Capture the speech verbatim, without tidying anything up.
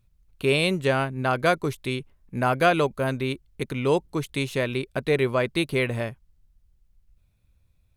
ਕੇਨ ਜਾਂ ਨਾਗਾ ਕੁਸ਼ਤੀ ਨਾਗਾ ਲੋਕਾਂ ਦੀ ਇੱਕ ਲੋਕ ਕੁਸ਼ਤੀ ਸ਼ੈਲੀ ਅਤੇ ਰਵਾਇਤੀ ਖੇਡ ਹੈ।